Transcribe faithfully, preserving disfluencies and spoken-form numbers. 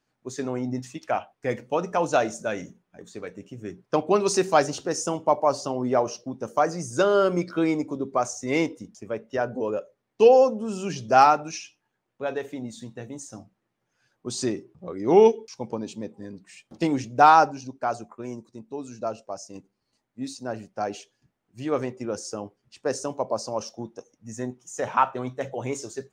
você não ia identificar. O que é que pode causar isso daí? Aí você vai ter que ver. Então, quando você faz inspeção, palpação e ausculta, faz o exame clínico do paciente, você vai ter agora todos os dados para definir sua intervenção. Você avaliou os componentes mecânicos, tem os dados do caso clínico, tem todos os dados do paciente, viu os sinais vitais, viu a ventilação, inspeção, palpação, ausculta, dizendo que isso é rápido, é uma intercorrência, você